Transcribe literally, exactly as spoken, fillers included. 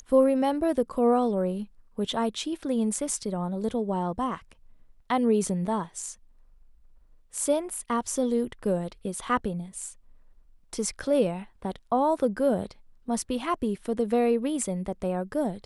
For remember the corollary, which I chiefly insisted on a little while back, and reason thus. Since absolute good is happiness, 'tis clear that all the good must be happy for the very reason that they are good.